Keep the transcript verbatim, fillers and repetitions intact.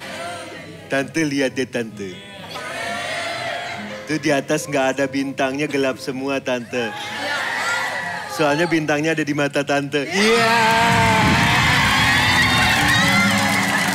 Tante lihat deh Tante. Itu di atas nggak ada bintangnya, gelap semua Tante. Soalnya bintangnya ada di mata Tante. Iya. Yeah.